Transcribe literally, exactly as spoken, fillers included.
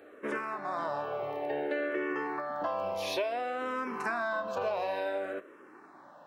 Sometimes die.